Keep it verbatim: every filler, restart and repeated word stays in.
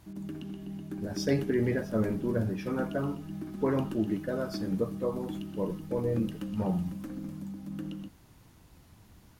Las seis primeras aventuras de Jonathan fueron publicadas en dos tomos por Ponent Mon.